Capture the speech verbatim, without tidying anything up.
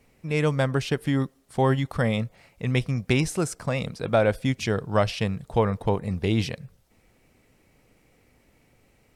NATO membership for, for Ukraine in making baseless claims about a future Russian quote-unquote invasion.